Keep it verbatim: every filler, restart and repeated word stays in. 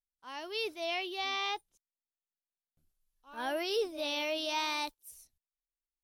Are we there yet? Are we there yet?